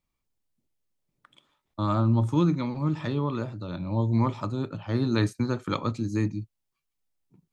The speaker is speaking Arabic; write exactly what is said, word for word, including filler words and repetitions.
آه، المفروض الجمهور الحقيقي هو اللي يحضر، يعني هو الجمهور الحضي- الحقيقي اللي هيسندك في الأوقات اللي زي دي.